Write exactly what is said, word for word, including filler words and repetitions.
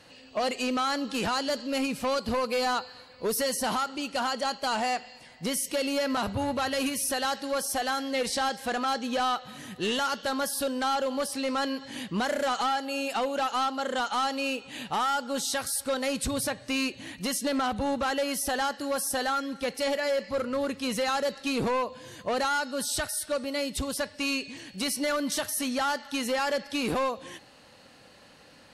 और ईमान की हालत में ही फौत हो गया, उसे सहाबी कहा जाता है, जिसके लिए महबूब अलैहिस्सलातु वस्सलाम ने इरशाद फरमा दिया, ला तमस्सुन्नारु मुस्लिमन मर्रानी औरा मर्रानी, आग उस शख्स को नहीं छू सकती जिसने महबूब अलैहिस्सलातु वस्सलाम के चेहरे पर नूर की ज़ियारत की हो, और आग उस शख्स को भी नहीं छू सकती जिसने उन शख्सियात की ज़ियारत की हो